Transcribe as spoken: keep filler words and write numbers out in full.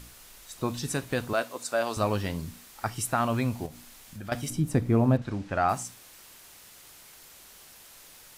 sto třicet pět let od svého založení a chystá novinku. dva tisíce kilometrů tras,